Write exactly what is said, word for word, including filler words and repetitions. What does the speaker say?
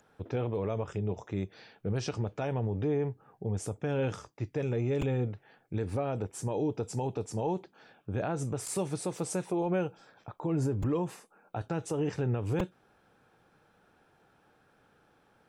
יותר בעולם החינוך, כי במשך מאתיים עמודים הוא מספר איך תיתן לילד לבד, עצמאות, עצמאות, עצמאות, ואז בסוף בסוף הספר הוא אומר, הכל זה בלוף, אתה צריך לנווט.